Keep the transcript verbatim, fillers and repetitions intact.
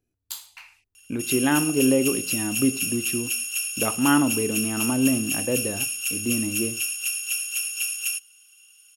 Lucilam gilego i ceng abic ducu dok man obedo nino maleng adada i dinigi.